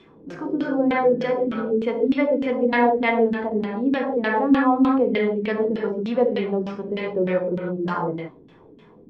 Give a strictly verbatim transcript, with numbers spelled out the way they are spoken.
Secondo me è un oggetto di iniziative che serviranno a creare un'alternativa che avrà anche delle ricadute positive per il nostro territorio provinciale.